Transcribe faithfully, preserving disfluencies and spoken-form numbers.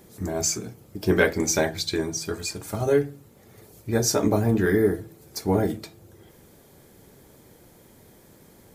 Mass, we came back in the sacristy and the server said, "Father, you got something behind your ear. It's white."